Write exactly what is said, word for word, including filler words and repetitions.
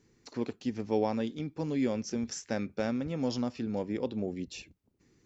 skórki wywołanej imponującym wstępem nie można filmowi odmówić.